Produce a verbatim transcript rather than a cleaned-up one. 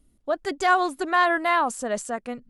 "What the devil's the matter now?" said a second.